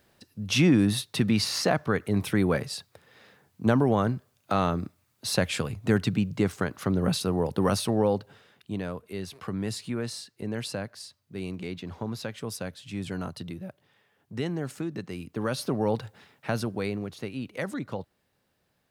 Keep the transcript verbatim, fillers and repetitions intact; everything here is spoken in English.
Jews to be separate in three ways. Number one, um, sexually. They're to be different from the rest of the world. The rest of the world, you know, is promiscuous in their sex. They engage in homosexual sex. Jews are not to do that. Then their food that they eat. The rest of the world has a way in which they eat. Every culture